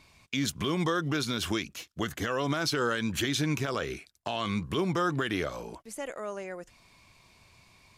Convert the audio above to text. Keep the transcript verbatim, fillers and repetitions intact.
is Bloomberg Business Week with Carol Massar and Jason Kelly on Bloomberg Radio. We said earlier with